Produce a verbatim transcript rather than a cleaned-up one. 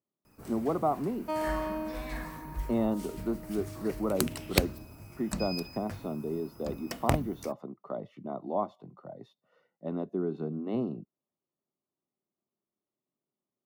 you know, what about me? And the, the, the, what I what I preached on this past Sunday is that you find yourself in Christ, you're not lost in Christ, and that there is a name